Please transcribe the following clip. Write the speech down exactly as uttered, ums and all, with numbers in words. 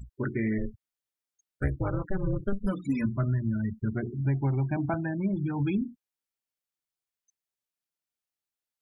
porque recuerdo que muchos lo sí en pandemia, de hecho, re- recuerdo que en pandemia yo vi